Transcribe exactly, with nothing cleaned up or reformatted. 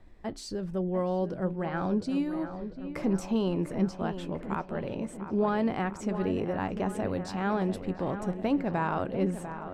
Much of the world around you contains intellectual property. One activity that I guess I would challenge people to think about is